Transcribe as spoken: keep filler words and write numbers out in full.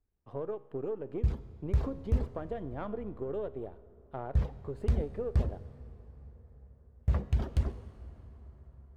ᱦᱚᱨᱚᱜ ᱯᱩᱨᱟᱹᱣ ᱞᱟᱹᱜᱤᱫ ᱱᱤᱠᱷᱩᱛ ᱡᱤᱱᱤᱥ ᱯᱟᱸᱡᱟ ᱧᱟᱢ ᱨᱤᱧ ᱜᱚᱲᱚ ᱟᱫᱮᱭᱟ ᱟᱨ ᱠᱩᱥᱤᱧ ᱟᱹᱭᱠᱟᱹᱣ ᱟᱠᱟᱫᱟ।